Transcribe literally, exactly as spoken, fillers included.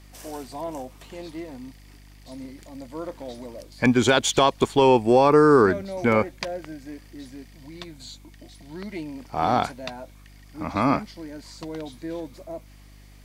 horizontal pinned in on the on the vertical willows. And does that stop the flow of water? Or no, no, no. What it does is it is it weaves rooting ah. into that, which uh-huh. eventually as soil builds up